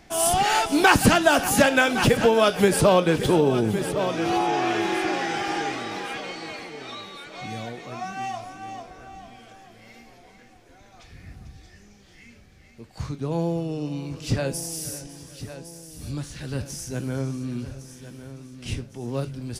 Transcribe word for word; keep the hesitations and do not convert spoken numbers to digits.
مثلت زنم که بود مثال تو. کدام کس مثلت زنم که بود مثال